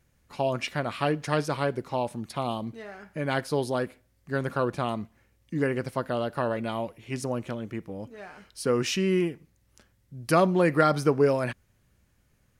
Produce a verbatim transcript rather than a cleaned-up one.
call, and she kind of hide tries to hide the call from Tom. Yeah. And Axel's like, "You're in the car with Tom. You got to get the fuck out of that car right now. He's the one killing people." Yeah. So she dumbly grabs the wheel and